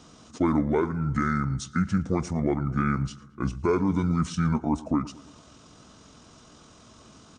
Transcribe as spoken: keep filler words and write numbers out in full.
played eleven games, eighteen points from eleven games, is better than we've seen the Earthquakes